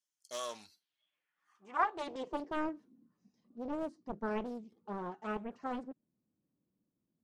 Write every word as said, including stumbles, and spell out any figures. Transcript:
Um, you know what made me think of? You know, this Gabbardi uh, advertisement.